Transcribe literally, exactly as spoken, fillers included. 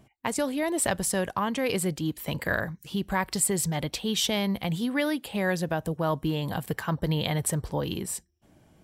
As you'll hear in this episode, Andre is a deep thinker. He practices meditation, and he really cares about the well-being of the company and its employees.